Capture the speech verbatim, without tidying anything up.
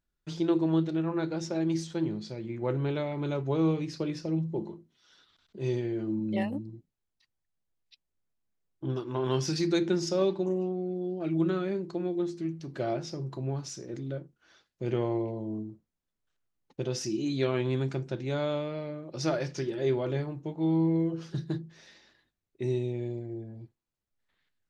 imagino cómo tener una casa de mis sueños, o sea, yo igual me la, me la puedo visualizar un poco. Eh, ¿Ya? no, no, no sé si tú has pensado como alguna vez en cómo construir tu casa, en cómo hacerla, pero, pero sí, yo a mí me encantaría, o sea, esto ya igual es un poco, eh,